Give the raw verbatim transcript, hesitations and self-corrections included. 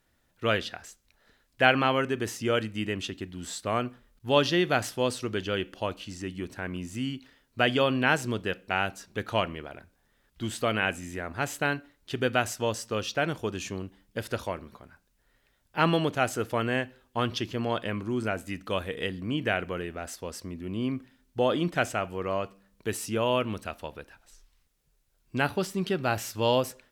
راهش هست. در موارد بسیاری دیده میشه که دوستان واژه وسواس رو به جای پاکیزگی و تمیزی و یا نظم و دقت به کار میبرن. دوستان عزیزی هم هستن که به وسواس داشتن خودشون افتخار میکنن. اما متاسفانه آنچه که ما امروز از دیدگاه علمی درباره وسواس میدونیم با این تصورات بسیار متفاوت است. نخست این که وسواس